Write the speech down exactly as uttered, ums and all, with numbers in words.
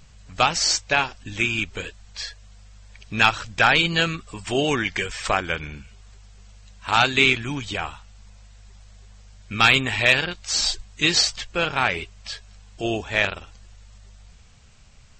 was da lebet, nach deinem Wohlgefallen. Halleluja! Mein Herz ist bereit, o Herr.